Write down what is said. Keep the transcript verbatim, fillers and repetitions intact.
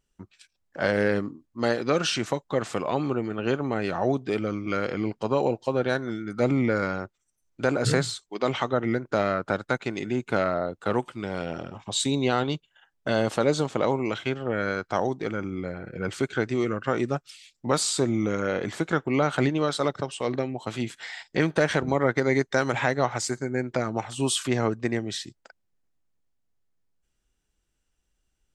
آه، ما يقدرش يفكر في الأمر من غير ما يعود إلى ال- إلى القضاء والقدر، يعني إن ده ال- ده مم. الأساس، وده الحجر اللي أنت ترتكن إليه ك- كركن حصين يعني. آه، فلازم في الأول والأخير آه، تعود إلى ال- إلى الفكرة دي وإلى الرأي ده. بس ال- الفكرة كلها، خليني بقى أسألك طب سؤال دمه خفيف: إمتى آخر مرة كده جيت تعمل حاجة وحسيت إن أنت محظوظ فيها والدنيا مشيت؟